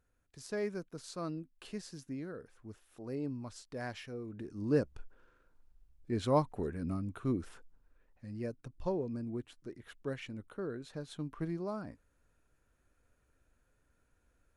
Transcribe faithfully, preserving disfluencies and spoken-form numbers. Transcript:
To say that the sun kisses the earth with flame-mustachioed lip is awkward and uncouth, and yet the poem in which the expression occurs has some pretty lines.